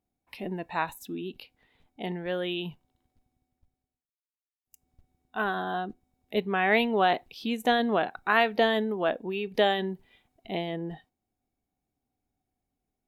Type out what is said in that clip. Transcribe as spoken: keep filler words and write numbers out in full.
in the past week and really uh, admiring what he's done, what I've done, what we've done, and